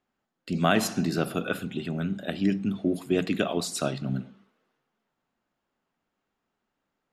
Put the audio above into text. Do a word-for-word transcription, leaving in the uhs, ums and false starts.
Die meisten dieser Veröffentlichungen erhielten hochwertige Auszeichnungen.